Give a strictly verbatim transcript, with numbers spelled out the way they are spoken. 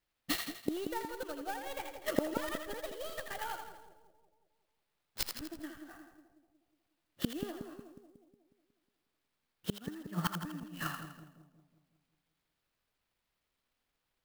言いたいことも言わないで、お前はそれでいいのかよ。ちゃんとさ、言えよ。言わなきゃわかんないよ。